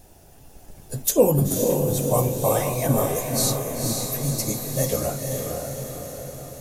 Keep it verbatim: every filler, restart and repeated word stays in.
The tournament was won by Emirates, who defeated Lederer.